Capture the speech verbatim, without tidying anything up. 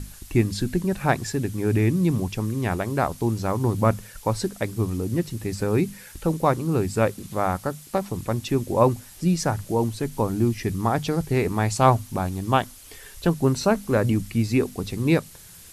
Thiền sư Thích Nhất Hạnh sẽ được nhớ đến như một trong những nhà lãnh đạo tôn giáo nổi bật, có sức ảnh hưởng lớn nhất trên thế giới. Thông qua những lời dạy và các tác phẩm văn chương của ông, di sản của ông sẽ còn lưu truyền mãi cho các thế hệ mai sau, bà nhấn mạnh. Trong cuốn sách là Điều kỳ diệu của chánh niệm,